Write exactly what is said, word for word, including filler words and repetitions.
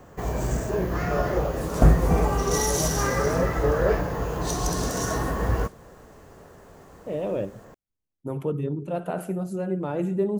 É, ué. Não podemos tratar assim nossos animais e denunciar.